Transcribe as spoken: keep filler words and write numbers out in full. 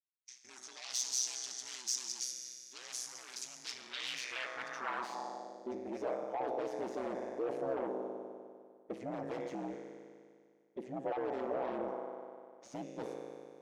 In Colossians chapter three, it says this, therefore, if you've been raised up with Christ, he's like, Paul's basically saying, therefore, if you're in victory, if you've already won, seek the